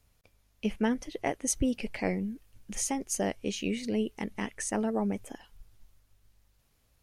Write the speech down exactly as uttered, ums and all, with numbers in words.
If mounted at the speaker cone, the sensor is usually an accelerometer.